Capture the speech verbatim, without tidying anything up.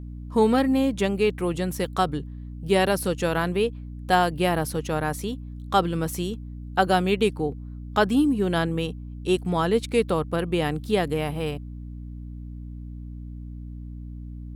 Humour نے جنگ ٹروجن سے قبل گیارہ سو چورانوے تا گیارہ سو چوراسی قبل مسیح اگامیڈے کو قدیم یونان میں ایک معالج کے طور پر بیان کیا گیا ہے ۔